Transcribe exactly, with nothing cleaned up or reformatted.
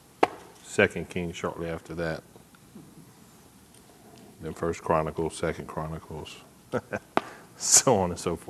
Second Kings shortly after that. Then First Chronicles, Second Chronicles, so on and so forth.